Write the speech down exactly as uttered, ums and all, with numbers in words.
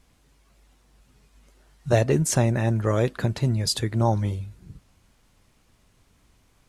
That insane android continues to ignore me.